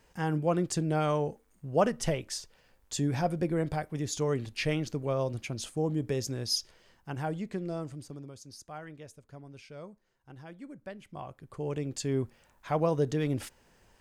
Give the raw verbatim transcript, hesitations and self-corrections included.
and wanting to know what it takes to have a bigger impact with your story and to change the world and transform your business, and how you can learn from some of the most inspiring guests that have come on the show and how you would benchmark according to how well they're doing. In